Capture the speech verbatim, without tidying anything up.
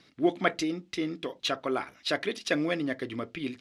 wuok matin tin to chako lal. Chakre tich ang'wen nyaka Jumapil,